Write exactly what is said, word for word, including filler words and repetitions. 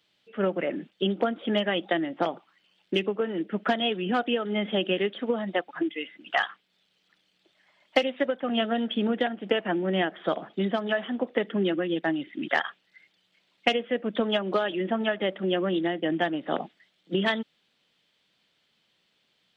프로그램 인권 침해가 있다면서 미국은 북한의 위협이 없는 세계를 추구한다고 강조했습니다. 해리스 부통령은 비무장지대 방문에 앞서 윤석열 한국 대통령을 예방했습니다. 해리스 부통령과 윤석열 대통령은 이날 면담에서 미한